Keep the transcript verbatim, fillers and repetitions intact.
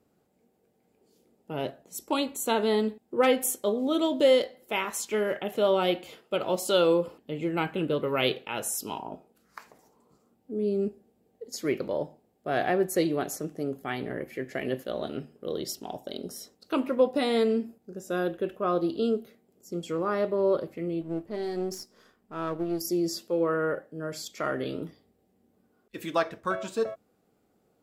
But this point seven writes a little bit faster, I feel like, but also you're not going to be able to write as small. I mean, it's readable, but I would say you want something finer if you're trying to fill in really small things. It's a comfortable pen, like I said, good quality ink, seems reliable if you're needing pens. Uh, we use these for nurse charting. If you'd like to purchase it,